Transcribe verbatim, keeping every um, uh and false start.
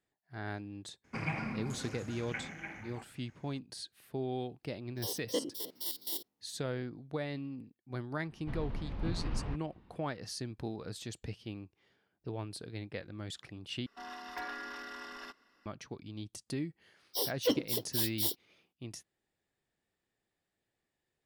and they also get the odd the odd few points for getting an assist. So when when ranking goalkeepers, it's not quite as simple as just picking the ones that are going to get the most clean sheets. Much what you need to do. As you get into the into